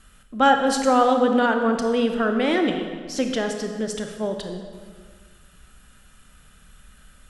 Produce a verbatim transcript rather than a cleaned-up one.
But Estralla would not want to leave her mammy, suggested Mister Fulton.